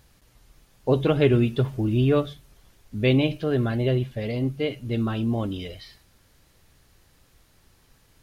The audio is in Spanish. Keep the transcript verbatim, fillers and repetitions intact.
Otros eruditos judíos ven esto de manera diferente de Maimónides.